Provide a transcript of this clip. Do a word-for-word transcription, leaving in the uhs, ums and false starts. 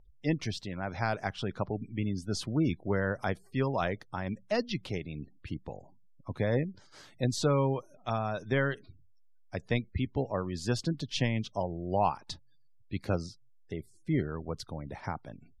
interesting. I've had actually a couple meetings this week where I feel like I'm educating people, okay? And so uh, there, I think people are resistant to change a lot because they fear what's going to happen.